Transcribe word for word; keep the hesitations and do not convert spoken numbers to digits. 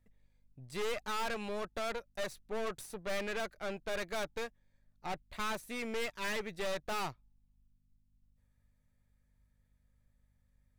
जे आर मोटरस्पोर्ट्स बैनरक अन्तर्गत अट्ठासी मे आबि जयताह।